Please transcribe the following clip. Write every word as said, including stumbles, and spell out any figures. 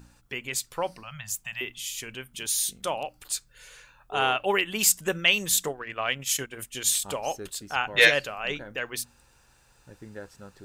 biggest problem is that it should have just stopped. Uh, or at least the main storyline should have just stopped at yeah. Jedi. Okay. There was... I think that's not too